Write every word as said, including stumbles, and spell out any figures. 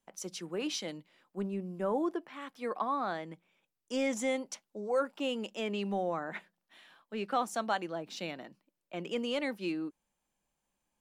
situation when you know the path you're on isn't working anymore? Well, you call somebody like Shannon, and in the interview,